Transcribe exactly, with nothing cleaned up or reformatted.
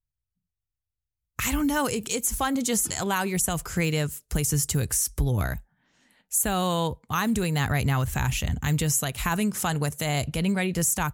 I don't know. It, it's fun to just allow yourself creative places to explore. So I'm doing that right now with fashion. I'm just like having fun with it, getting ready to stock